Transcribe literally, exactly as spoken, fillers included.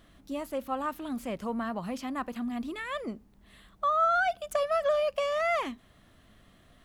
เกียร์เซฟอร่าฝรั่งเศสโทรมาบอกให้ฉันไปทำงานที่นั่นโอ๊ยดีใจมากเลยอะแก